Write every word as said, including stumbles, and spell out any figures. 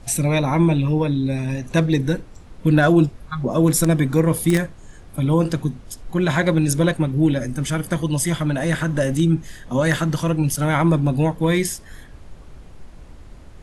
الثانويه العامه اللي هو التابلت ده. كنا اول واول سنه بتجرب فيها، فاللي هو انت كنت كل حاجه بالنسبه لك مجهوله، انت مش عارف تاخد نصيحه من اي حد قديم او اي حد خرج من ثانويه عامه بمجموع كويس.